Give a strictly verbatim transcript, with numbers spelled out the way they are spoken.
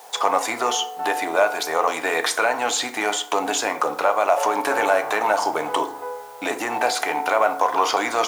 conocidos, de ciudades de oro y de extraños sitios donde se encontraba la fuente de la eterna juventud. Leyendas que entraban por los oídos